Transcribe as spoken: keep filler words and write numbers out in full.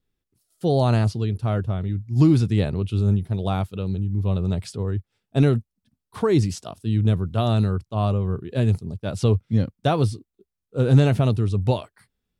full on asshole the entire time. You lose at the end, which is then you kind of laugh at them and you move on to the next story. And they're crazy stuff that you've never done or thought of or anything like that. So yeah, that was, uh, and then I found out there was a book.